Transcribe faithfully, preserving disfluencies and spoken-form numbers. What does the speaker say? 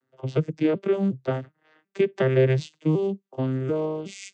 cosa que te iba a preguntar, ¿qué tal eres tú con los